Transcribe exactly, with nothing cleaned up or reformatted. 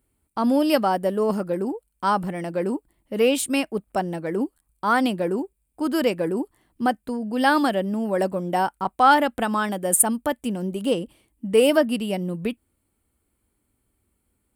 ಅಮೂಲ್ಯವಾದ ಲೋಹಗಳು, ಆಭರಣಗಳು, ರೇಷ್ಮೆ ಉತ್ಪನ್ನಗಳು, ಆನೆಗಳು, ಕುದುರೆಗಳು ಮತ್ತು ಗುಲಾಮರನ್ನು ಒಳಗೊಂಡ ಅಪಾರ ಪ್ರಮಾಣದ ಸಂಪತ್ತಿನೊಂದಿಗೆ ದೇವಗಿರಿಯನ್ನು ಬಿಟ್ಟು